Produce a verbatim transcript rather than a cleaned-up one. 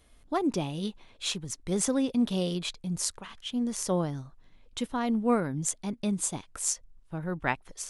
One day, she was busily engaged in scratching the soil to find worms and insects for her breakfast.